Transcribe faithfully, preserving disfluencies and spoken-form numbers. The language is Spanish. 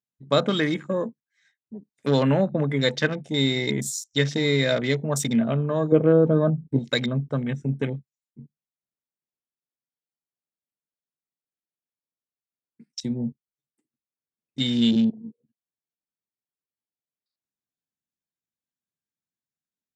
Pato le dijo, o no, como que cacharon que s- ya se había como asignado el nuevo guerrero dragón. Y el Taquilón también se enteró. Sí, po. Y